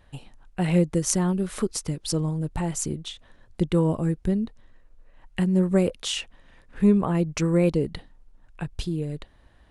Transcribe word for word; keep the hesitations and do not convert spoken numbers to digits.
I heard the sound of footsteps along the passage. The door opened, and the wretch whom I dreaded appeared.